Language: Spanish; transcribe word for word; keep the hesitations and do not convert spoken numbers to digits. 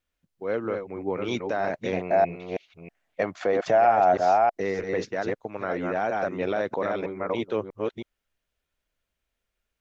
pueblo es muy bonita en, en fechas eh, especiales como Navidad, también la decoran muy bonito.